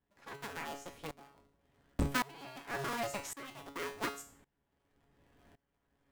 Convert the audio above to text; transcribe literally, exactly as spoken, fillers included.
compromise, if you will. For me, I'm always excited about what's